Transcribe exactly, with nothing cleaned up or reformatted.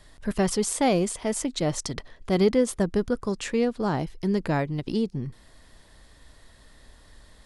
Professor Sayce has suggested that it is the biblical tree of life in the Garden of Eden.